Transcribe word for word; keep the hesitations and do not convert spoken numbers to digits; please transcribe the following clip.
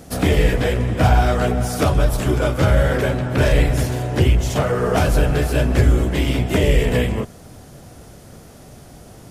Giving barren summits to the verdant plains. Each horizon is a new beginning.